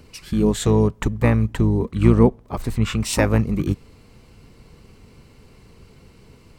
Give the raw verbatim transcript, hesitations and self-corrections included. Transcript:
He also took them to Europe after finishing seventh in the